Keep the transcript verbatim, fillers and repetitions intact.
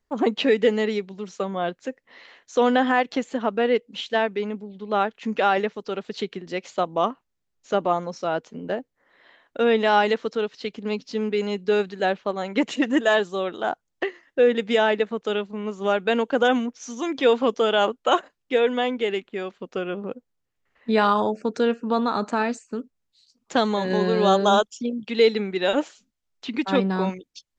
Köyde nereyi bulursam artık. Sonra herkesi haber etmişler, beni buldular. Çünkü aile fotoğrafı çekilecek sabah. Sabahın o saatinde. Öyle aile fotoğrafı çekilmek için beni dövdüler falan getirdiler zorla. Öyle bir aile fotoğrafımız var. Ben o kadar mutsuzum ki o fotoğrafta. Görmen gerekiyor o fotoğrafı. Ya o fotoğrafı bana atarsın. Tamam olur Ee, vallahi atayım gülelim biraz. Çünkü çok aynen. komik.